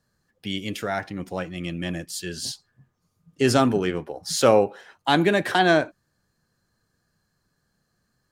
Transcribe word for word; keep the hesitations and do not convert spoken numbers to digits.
be interacting with Lightning in minutes is is unbelievable. So I'm going to kind of